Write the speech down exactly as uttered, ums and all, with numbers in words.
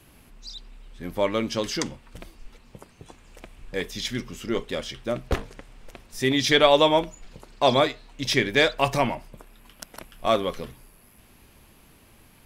Senin farların çalışıyor mu? Evet, hiçbir kusuru yok gerçekten. Seni içeri alamam ama içeride atamam. Hadi bakalım.